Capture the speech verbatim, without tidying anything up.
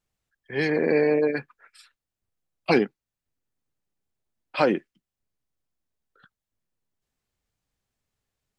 ええ、はい、はい。